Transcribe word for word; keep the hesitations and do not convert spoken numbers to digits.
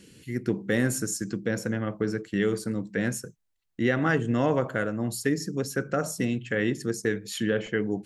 O que que tu pensa, se tu pensa a mesma coisa que eu, se não pensa. E a mais nova, cara, não sei se você tá ciente aí, se você já chegou